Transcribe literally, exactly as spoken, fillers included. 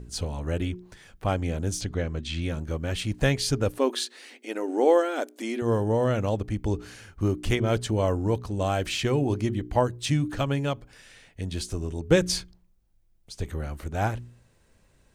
so already. Find me on Instagram at Gian Ghomeshi. Thanks to the folks in Aurora at Theater Aurora and all the people who came out to our Rook live show. We'll give you part two coming up in just a little bit. Stick around for that.